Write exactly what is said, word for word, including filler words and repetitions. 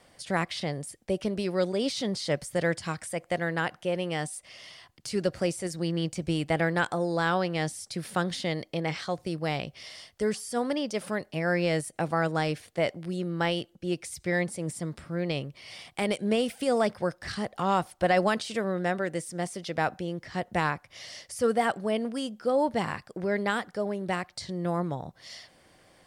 distractions. They can be relationships that are toxic, that are not getting us to the places we need to be, that are not allowing us to function in a healthy way. There's so many different areas of our life that we might be experiencing some pruning, and it may feel like we're cut off, but I want you to remember this message about being cut back so that when we go back, we're not going back to normal.